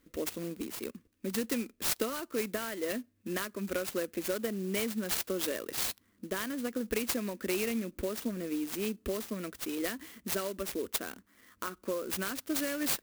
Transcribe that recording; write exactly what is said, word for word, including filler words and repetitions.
poslovnu viziju. Međutim, što ako i dalje, nakon prošle epizode, ne znaš što želiš? Danas, dakle, pričamo o kreiranju poslovne vizije i poslovnog cilja za oba slučaja. Ako znaš što želiš,